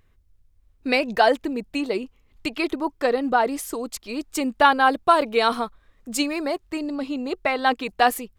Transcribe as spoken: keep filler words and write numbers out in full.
ਮੈਂ ਗਲਤ ਮਿਤੀ ਲਈ ਟਿਕਟ ਬੁੱਕ ਕਰਨ ਬਾਰੇ ਸੋਚ ਕੇ ਚਿੰਤਾ ਨਾਲ ਭਰ ਗਿਆ ਹਾਂ ਜਿਵੇਂ ਮੈਂ ਤਿੰਨ ਮਹੀਨੇ ਪਹਿਲਾਂ ਕੀਤਾ ਸੀ।